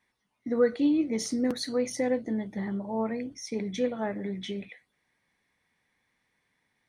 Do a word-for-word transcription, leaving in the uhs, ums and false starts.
D wagi i d isem-iw swayes ara d-nedhem ɣur-i si lǧil ɣer lǧil.